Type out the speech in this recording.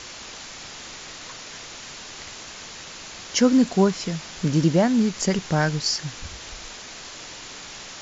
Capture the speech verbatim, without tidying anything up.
черный кофе деревянный царь паруса.